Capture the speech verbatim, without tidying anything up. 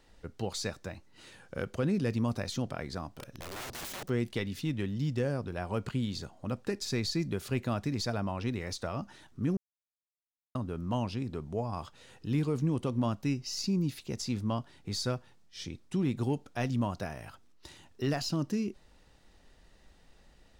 pour certains. Euh, prenez de l'alimentation, par exemple. L'alimentation peut être qualifiée de leader de la reprise. On a peut-être cessé de fréquenter les salles à manger des restaurants, mais on de manger, de boire. Les revenus ont augmenté significativement, et ça, chez tous les groupes alimentaires. La santé